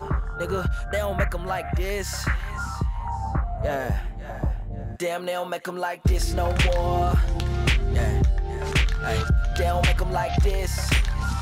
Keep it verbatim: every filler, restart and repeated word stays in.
Nigga, they don't make them like this. Yeah. Damn, they don't make them like this no more. Yeah. Hey, they don't make them like this.